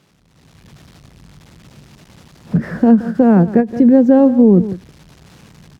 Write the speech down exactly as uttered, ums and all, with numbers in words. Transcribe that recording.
Ха-ха, как тебя зовут?